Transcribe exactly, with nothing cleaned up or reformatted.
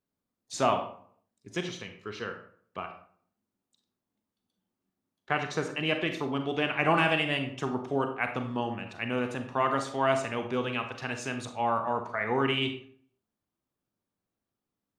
So it's interesting for sure. But Patrick says, any updates for Wimbledon? I don't have anything to report at the moment. I know that's in progress for us. I know building out the tennis sims are our priority.